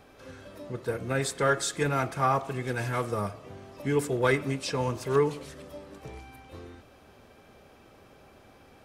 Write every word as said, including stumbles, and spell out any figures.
with that nice dark skin on top, and you're going to have the beautiful white meat showing through.